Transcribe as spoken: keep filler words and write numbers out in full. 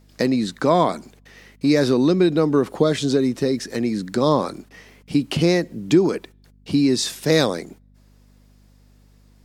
and he's gone. He has a limited number of questions that he takes, and he's gone. He can't do it. He is failing.